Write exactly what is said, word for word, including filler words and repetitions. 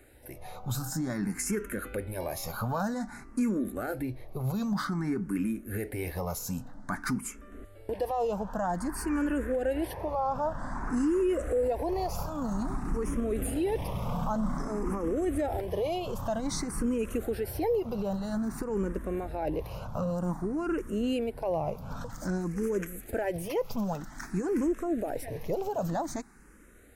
У сацыяльных сетках паднялася хваля, і ўлады вымушаныя былі гэтыя галасы пачуць. Будаваў яго прадзед Семён Рыгорович Кулага і ягоныя сыны. Вось мой дзед, Ан... Володя, Андрей і старэйшыя сыны, якіх уже сем'і былі, але яны ўсё роўна дапамагалі. Рыгор і Мікалай. Бо прадзед мой, ён быў каўбаснік, ён вырабляў всякие